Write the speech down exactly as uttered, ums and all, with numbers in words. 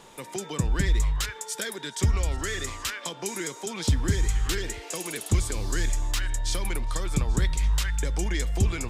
The fool, but I'm ready. Stay with the two, no, I'm ready. Her booty a fool and she ready, ready. Throw me that pussy, I'm ready. Show me them curves and I'm wrecking. That booty a fool and I'm